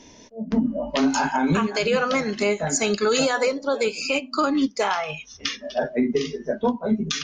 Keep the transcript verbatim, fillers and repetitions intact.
Anteriormente se incluía dentro de Gekko Nikae.